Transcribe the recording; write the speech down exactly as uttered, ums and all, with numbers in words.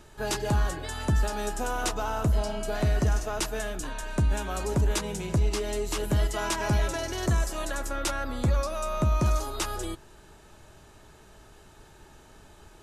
Pejame, se me paba fun kaya jafa femi. Mema butre ni mi jiri isu na faka. Ya meni na tuna fama mi yo.